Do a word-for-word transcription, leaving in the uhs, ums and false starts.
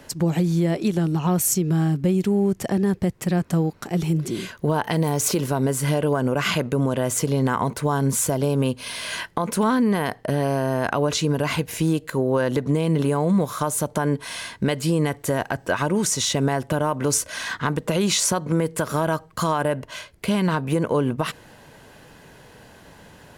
أسبوعية إلى العاصمة بيروت. أنا بترا طوق الهندي وأنا سيلفا مزهر، ونرحب بمراسلنا أنطوان سلامي. أنطوان، أول شيء بنرحب فيك ولبنان اليوم، وخاصة مدينة عروس الشمال طرابلس عم بتعيش صدمة غرق قارب كان عم ينقل بحر